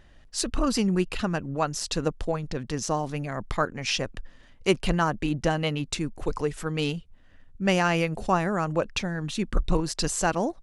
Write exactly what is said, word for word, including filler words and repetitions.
Supposing we come at once to the point of dissolving our partnership, it cannot be done any too quickly for me. May I inquire on what terms you propose to settle?